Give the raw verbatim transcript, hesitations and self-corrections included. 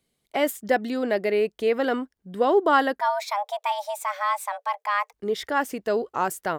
S W नगरे केवलं द्वौ बालकौ शङ्कितैः सह सम्पर्कात् निष्कासितौ आस्ताम्।